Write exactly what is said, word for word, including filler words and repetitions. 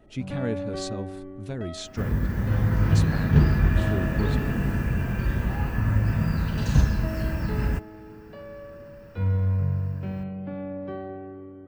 She carried herself very straight, expanded full bosom.